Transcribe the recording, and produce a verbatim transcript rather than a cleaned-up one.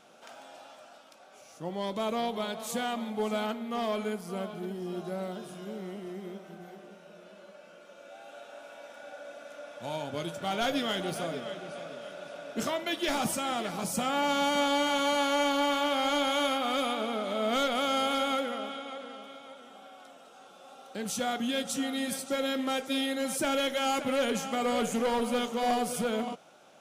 شما برا بچم بلند ناله زدید آه باریک بلدی مایلو ساری میخوام بگی حسن حسن امشب یکی نیست بره مدینه سر قبرش براش روز قاسم